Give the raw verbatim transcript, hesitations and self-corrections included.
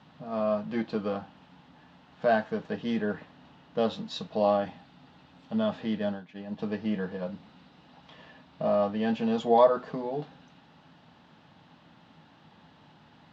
uh, due to the fact that the heater doesn't supply enough heat energy into the heater head. Uh, the engine is water cooled.